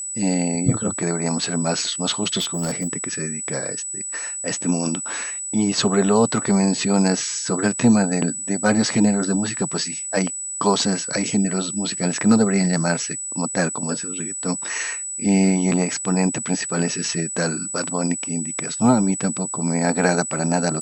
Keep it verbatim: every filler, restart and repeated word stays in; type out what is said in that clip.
Eh, yo creo que deberíamos ser más, más justos con la gente que se dedica a este, a este mundo. Y sobre lo otro que mencionas, sobre el tema del- de varios géneros de música, pues sí, hay cosas, hay géneros musicales que no deberían llamarse como tal, como es el reggaetón. Eh, y el exponente principal es ese tal Bad Bunny que indicas, ¿no? A mí tampoco me agrada para nada